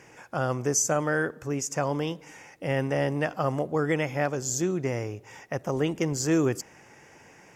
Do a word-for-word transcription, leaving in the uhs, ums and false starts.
um, this summer, please tell me. And then um, we're going to have a zoo day at the Lincoln Zoo. It's